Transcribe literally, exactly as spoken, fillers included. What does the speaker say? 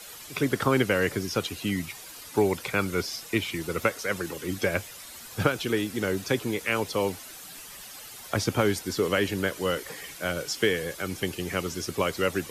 the kind of area, because it's such a huge, broad canvas issue that affects everybody, death, actually, you know, taking it out of, I suppose, the sort of Asian network uh, sphere and thinking, how does this apply to everybody?